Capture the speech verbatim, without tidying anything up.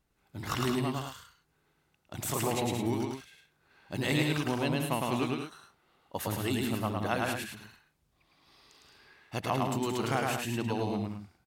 Een glimlach, een verlossend woord, een enig moment van geluk of een leven van duister. Het antwoord ruist in de bomen